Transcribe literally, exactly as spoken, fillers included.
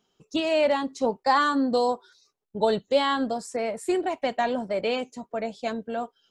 quieran, chocando, golpeándose, sin respetar los derechos, por ejemplo,